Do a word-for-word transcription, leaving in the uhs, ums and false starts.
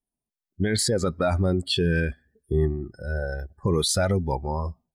مرسی ازت بهمن که این پروسه رو با ما